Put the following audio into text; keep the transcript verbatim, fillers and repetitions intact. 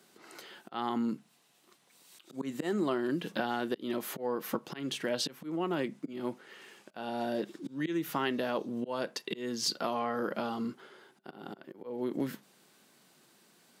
Um, we then learned uh, that, you know, for, for plane stress, if we want to, you know, uh, really find out what is our, um, uh, well, we, we've,